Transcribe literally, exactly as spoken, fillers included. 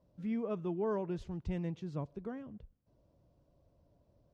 view of the world is from ten inches off the ground.